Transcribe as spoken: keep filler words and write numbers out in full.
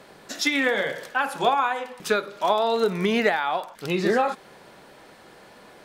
Cheater! That's why. He took all the meat out. He's You're just not